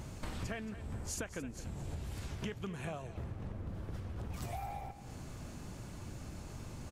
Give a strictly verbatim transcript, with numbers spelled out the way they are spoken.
Ten seconds. Give them hell.